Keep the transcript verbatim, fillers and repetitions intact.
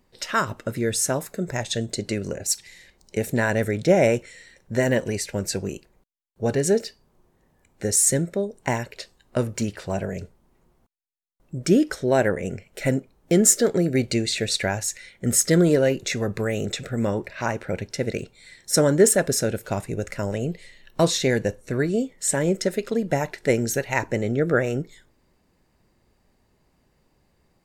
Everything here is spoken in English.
top of your self-compassion to-do list. If not every day, then at least once a week. What is it? The simple act of decluttering. Decluttering can instantly reduce your stress and stimulate your brain to promote high productivity. So on this episode of Coffee with Colleen, I'll share the three scientifically backed things that happen in your brain